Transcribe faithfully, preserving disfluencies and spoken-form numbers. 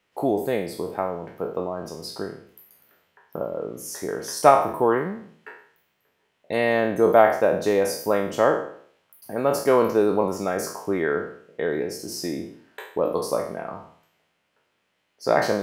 cool things with how I want to put the lines on the screen. So here, stop recording, and go back to that J S flame chart, and let's go into one of those nice clear areas to see what it looks like now. So actually,